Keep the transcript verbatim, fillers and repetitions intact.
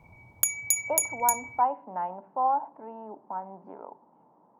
eight one five nine four three one zero.